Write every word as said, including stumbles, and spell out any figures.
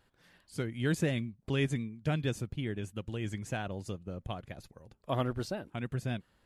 So you're saying Blazing Done Disappeared is the Blazing Saddles of the podcast world? one hundred percent. one hundred percent.